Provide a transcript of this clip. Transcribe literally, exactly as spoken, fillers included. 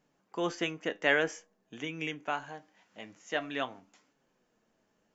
Koh Seng Kiat Terence Lim Peng Han and Sam Leong